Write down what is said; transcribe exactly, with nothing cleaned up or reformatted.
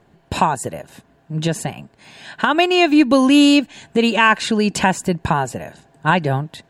positive? I'm just saying. How many of you believe that he actually tested positive? I don't.